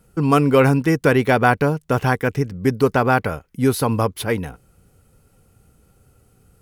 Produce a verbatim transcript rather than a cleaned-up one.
मनगढन्ते तरिकाबाट तथाकथित विद्वताबाट यो सम्भव छैन।